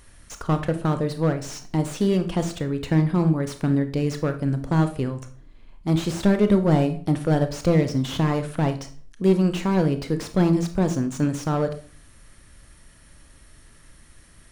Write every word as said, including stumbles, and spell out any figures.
called her father's voice as he and Kester returned homewards from their day's work in the plough-field, and she started away and fled upstairs in shy affright, leaving Charlie to explain his presence in the solid